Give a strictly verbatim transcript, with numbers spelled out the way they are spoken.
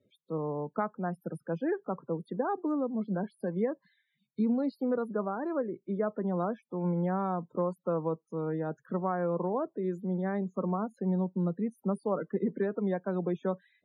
что как, Настя, расскажи, как это у тебя было, может, дашь совет. И мы с ними разговаривали, и я поняла, что у меня просто вот я открываю рот, и из меня информация минут на тридцать, на сорок. И при этом я как бы еще